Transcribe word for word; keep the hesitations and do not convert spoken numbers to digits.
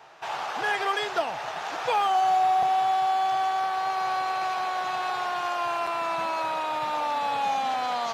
Negro lindo. ¡Gol!